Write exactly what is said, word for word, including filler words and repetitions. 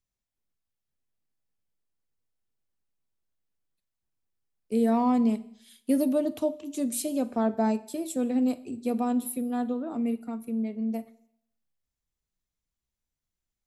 Yani ya da böyle topluca bir şey yapar belki. Şöyle hani yabancı filmlerde oluyor, Amerikan filmlerinde